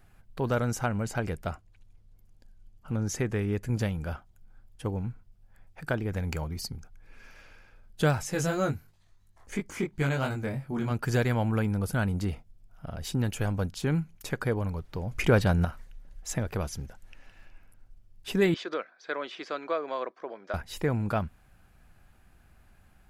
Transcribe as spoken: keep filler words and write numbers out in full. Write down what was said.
또 다른 삶을 살겠다 하는 세대의 등장인가 조금 헷갈리게 되는 경우도 있습니다. 자, 세상은 휙휙 변해가는데 우리만 그 자리에 머물러 있는 것은 아닌지 아, 신년 초에 한 번쯤 체크해보는 것도 필요하지 않나 생각해봤습니다. 시대 이슈들 새로운 시선과 음악으로 풀어봅니다. 시대음감.